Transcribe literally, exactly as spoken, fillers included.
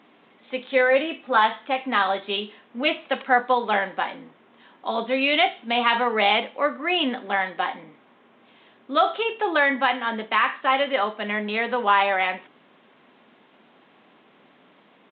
Security Plus technology with the purple Learn button. Older units may have a red or green Learn button. Locate the Learn button on the back side of the opener near the wire and